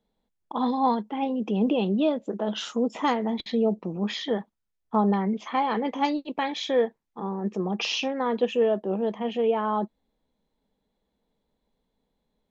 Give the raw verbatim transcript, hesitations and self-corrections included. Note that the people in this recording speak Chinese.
哦，带一点点叶子的蔬菜，但是又不是，好难猜啊。那它一般是嗯怎么吃呢？就是比如说它是要